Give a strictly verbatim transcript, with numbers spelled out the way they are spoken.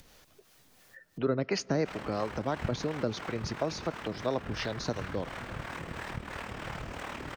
Durant aquesta època el tabac va ser un dels principals factors de la puixança d'Andorra.